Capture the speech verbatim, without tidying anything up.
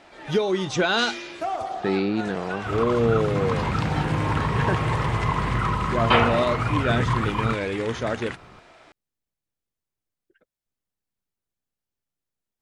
又一拳。谁呢？哦，第二回合依然是李明伟的优势，而且。